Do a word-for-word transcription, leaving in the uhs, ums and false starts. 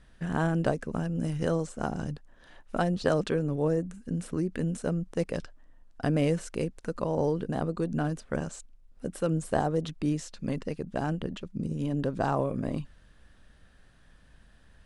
And I climb the hillside, find shelter in the woods, and sleep in some thicket. I may escape the cold and have a good night's rest, but some savage beast may take advantage of me and devour me.